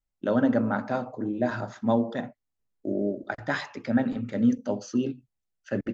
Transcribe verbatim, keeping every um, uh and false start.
لو أنا جمعتها كلها في موقع وأتحت كمان إمكانية توصيل، فبالتالي